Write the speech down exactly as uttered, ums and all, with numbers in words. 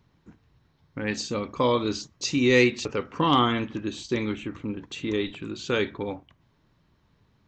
Right, so I'll call this T H with a prime to distinguish it from the T H of the cycle.